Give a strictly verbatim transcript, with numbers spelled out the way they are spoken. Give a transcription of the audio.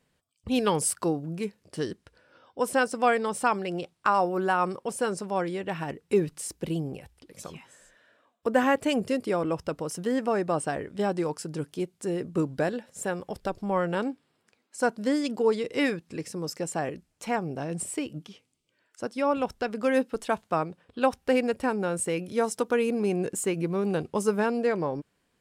i någon skog typ. Och sen så var det någon samling i aulan och sen så var det ju det här utspringet liksom. Yes. Och det här tänkte ju inte jag och Lotta på, så vi var ju bara så här, vi hade ju också druckit eh, bubbel sen åtta på morgonen. Så att vi går ju ut liksom och ska så här tända en cigg. Så att jag och Lotta, vi går ut på trappan. Lotta hinner tända en cigg. Jag stoppar in min cigg i munnen och så vänder jag mig om.